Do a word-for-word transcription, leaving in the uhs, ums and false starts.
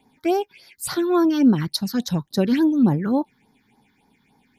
그때 상황에 맞춰서 적절히 한국말로